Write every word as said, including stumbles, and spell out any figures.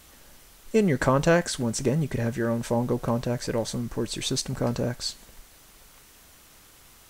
In your contacts, once again, you could have your own Fongo contacts. It also imports your system contacts.